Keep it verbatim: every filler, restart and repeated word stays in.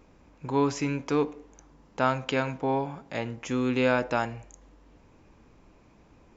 Goh Sin Tub Tan Kian Por and Julia Tan